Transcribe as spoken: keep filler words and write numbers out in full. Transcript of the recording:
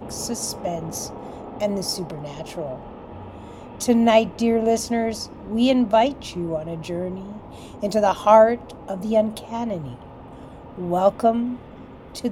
suspense, and the supernatural. Tonight, dear listeners, we invite you on a journey into the heart of the uncanny. Welcome